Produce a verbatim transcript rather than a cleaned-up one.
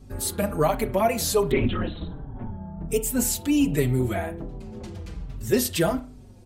Spent rocket bodies so dangerous? It's the speed they move at. This junk